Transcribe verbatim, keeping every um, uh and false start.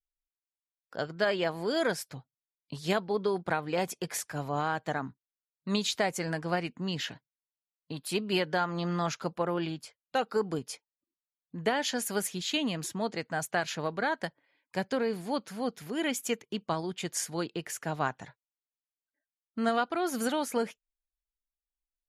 «Когда я вырасту, я буду управлять экскаватором», — мечтательно говорит Миша. «И тебе дам немножко порулить, так и быть». Даша с восхищением смотрит на старшего брата, который вот-вот вырастет и получит свой экскаватор. На вопрос взрослых